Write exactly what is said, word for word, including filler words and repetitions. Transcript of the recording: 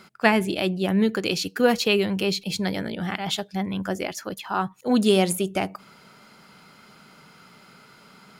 kvázi egy ilyen működési költségünk, és, és nagyon-nagyon hálásak lennénk azért, hogyha úgy érzitek,